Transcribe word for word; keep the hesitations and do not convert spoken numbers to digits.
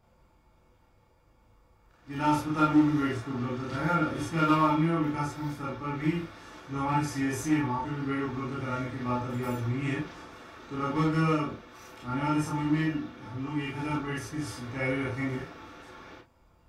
जिला अस्पताल में भी बेड्स को उपलब्ध है। इसके अलावा अन्य विकासखंड स्तर पर भी जो हमारे सी एस सी है वहाँ पर भी बेड उपलब्ध कराने की बात अभी आज हुई है। तो लगभग आने वाले समय में हम लोग एक हज़ार बेड्स की तैयारी रखेंगे।